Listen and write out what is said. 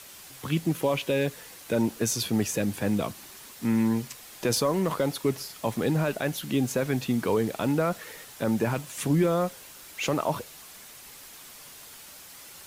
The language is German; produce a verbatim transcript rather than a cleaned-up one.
Briten vorstelle, dann ist es für mich Sam Fender. Der Song, noch ganz kurz auf den Inhalt einzugehen, seventeen Going Under, ähm, der hat früher schon auch